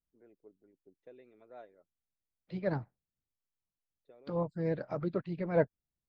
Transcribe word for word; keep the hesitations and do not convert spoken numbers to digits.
बिल्कुल बिल्कुल चलेंगे, मजा आएगा। ठीक है ना? चलो। तो फिर अभी तो ठीक है, मैं रख